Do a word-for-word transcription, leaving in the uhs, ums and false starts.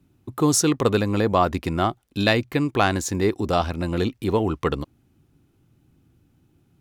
Mucosal പ്രതലങ്ങളെ ബാധിക്കുന്ന lichen പ്ലാനസിന്റെ ഉദാഹരണങ്ങളിൽ ഇവ ഉൾപ്പെടുന്നു.